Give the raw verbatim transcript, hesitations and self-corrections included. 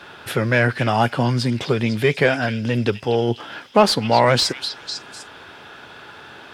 For American icons including Vicar and Linda Bull, Russell Morris